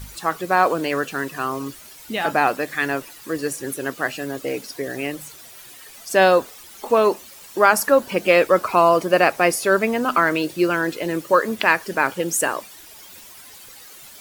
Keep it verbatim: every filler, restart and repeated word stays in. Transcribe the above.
talked about when they returned home yeah. about the kind of resistance and oppression that they experienced. So, quote, Roscoe Pickett recalled that by serving in the Army, he learned an important fact about himself.